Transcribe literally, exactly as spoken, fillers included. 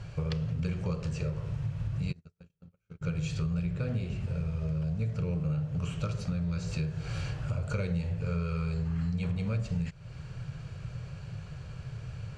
далеко от идеала. Есть достаточно большое количество нареканий. Некоторые органы государственной власти крайне невнимательны.